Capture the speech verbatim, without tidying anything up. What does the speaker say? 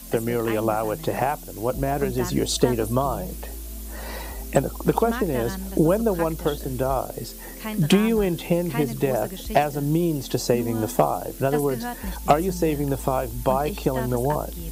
They merely allow it to happen. What matters is your state of mind. And the, the question is, when the one person dies, do you intend his death as a means to saving the five? In other words, are you saving the five by killing the one?